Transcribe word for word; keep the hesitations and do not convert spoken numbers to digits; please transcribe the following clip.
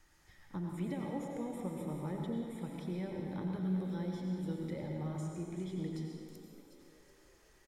Am Wiederaufbau von Verwaltung, Verkehr und anderen Bereichen wirkte er maßgeblich mit.